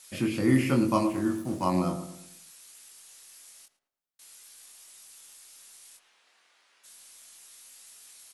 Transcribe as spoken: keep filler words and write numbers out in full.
是谁是胜方，谁是负方呢？